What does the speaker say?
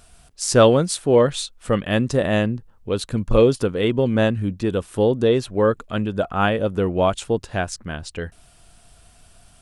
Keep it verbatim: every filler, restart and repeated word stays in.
Selwyn's force, from end to end, was composed of able men who did a full day's work under the eye of their watchful taskmaster.